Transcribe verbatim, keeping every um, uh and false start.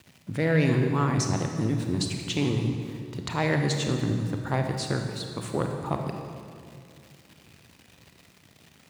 Very unwise had it been for Mister Channing to tire his children with a private service before the public.